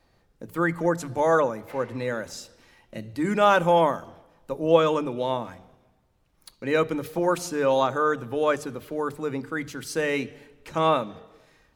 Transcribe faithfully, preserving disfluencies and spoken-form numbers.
and three quarts of barley for a denarius, and do not harm the oil and the wine." When he opened the fourth seal, I heard the voice of the fourth living creature say, "Come."